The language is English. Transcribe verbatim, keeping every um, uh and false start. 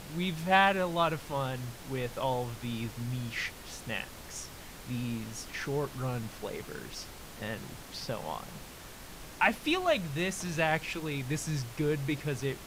we've had a lot of fun with all of these niche snacks, these short-run flavors, and so on. I feel like this is actually, this is good because it